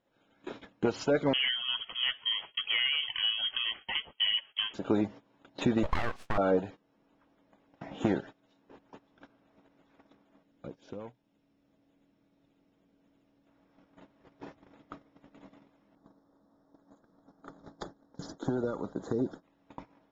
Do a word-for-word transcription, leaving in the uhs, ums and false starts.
The second one basically to the outside here, like so. Secure that with the tape.